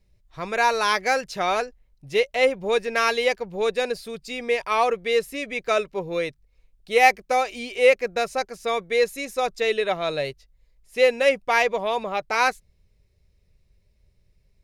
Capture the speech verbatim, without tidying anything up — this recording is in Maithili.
हमरा लागल छल जे एहि भोजनालयक भोजन सूचीमे आओर बेसी विकल्प होयत किएक तँ ई एक दशकसँ बेसीसँ चलि रहल अछि। से नहि पाबि हम हताश।